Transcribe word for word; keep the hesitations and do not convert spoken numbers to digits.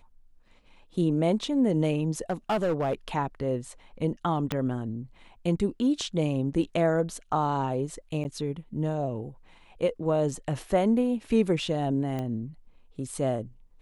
He mentioned the names of other white captives in Omdurman, and to each name the Arab's eyes answered no. It was Effendi Feversham then, he said.